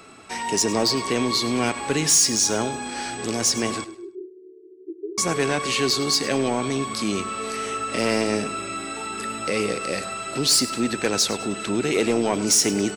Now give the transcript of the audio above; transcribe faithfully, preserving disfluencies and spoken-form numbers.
Quer dizer, nós não temos uma precisão do nascimento. Na verdade, Jesus é um homem que é, é, é constituído pela sua cultura, ele é um homem semita.